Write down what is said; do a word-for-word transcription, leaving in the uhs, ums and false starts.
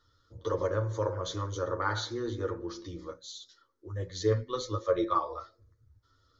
Trobarem formacions herbàcies i arbustives; un exemple és la farigola.